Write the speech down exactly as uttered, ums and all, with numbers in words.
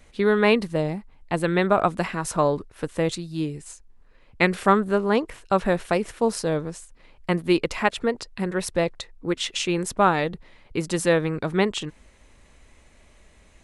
He remained there as a member of the household for thirty years, and from the length of her faithful service and the attachment and respect which she inspired is deserving of mention.